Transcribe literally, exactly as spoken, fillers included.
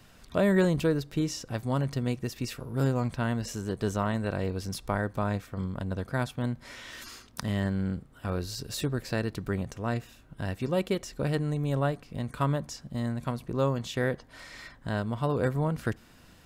Well, I really enjoyed this piece. I've wanted to make this piece for a really long time. This is a design that I was inspired by from another craftsman, and I was super excited to bring it to life. Uh, if you like it, go ahead and leave me a like and comment in the comments below and share it. Uh, mahalo everyone for